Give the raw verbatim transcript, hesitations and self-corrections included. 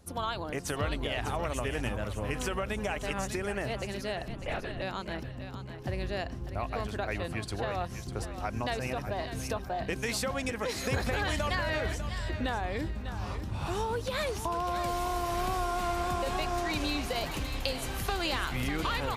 That's the one I want. It's a running gag. Yeah, I want to still in it. As well. It's a running gag. It's still in it. They're going to do it. They're going to do it, aren't they? Are they going to do it? No, I, just, I refuse to worry. I'm not no, saying stop it. Stop it. If they're showing it, they play with our nerves. No. No. Oh, yes. Oh. The victory music is fully out. Beautiful. I'm not